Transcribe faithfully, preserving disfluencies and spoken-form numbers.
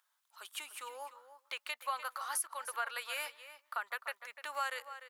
ஐயோ, டிக்கெட் வாங்க காசு கொண்டு வரலையே, கண்டக்டர் திட்டுவாரு.